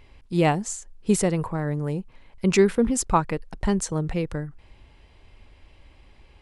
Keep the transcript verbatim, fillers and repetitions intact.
"Yes?" he said inquiringly, and drew from his pocket a pencil and paper.